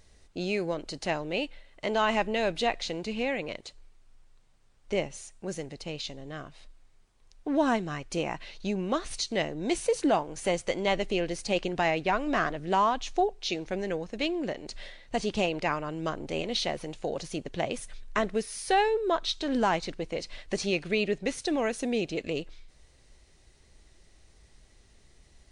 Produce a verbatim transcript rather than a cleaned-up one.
You want to tell me, and I have no objection to hearing it." This was invitation enough. "Why, my dear, you must know Missus Long says that Netherfield is taken by a young man of large fortune from the north of England; that he came down on Monday in a chaise and four to see the place, and was so much delighted with it that he agreed with Mister Morris immediately.